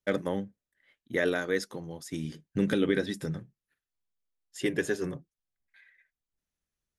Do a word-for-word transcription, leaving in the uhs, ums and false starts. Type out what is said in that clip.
¿no? Y a la vez como si nunca lo hubieras visto, ¿no? Sientes eso, ¿no?